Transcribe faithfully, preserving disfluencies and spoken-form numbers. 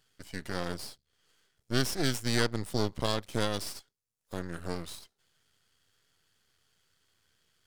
with you guys. This is the Ebb and Flow Podcast. I'm your host.